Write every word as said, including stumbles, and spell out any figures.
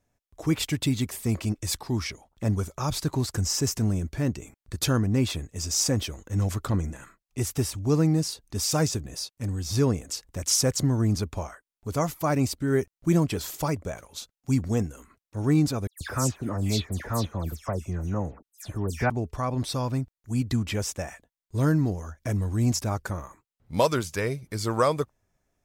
Quick strategic thinking is crucial, and with obstacles consistently impending, determination is essential in overcoming them. It's this willingness, decisiveness, and resilience that sets Marines apart. With our fighting spirit, we don't just fight battles, we win them. Marines are the constant our nation counts on to fight the unknown. Through adaptable problem solving, we do just that. Learn more at marines dot com. Mother's Day is around the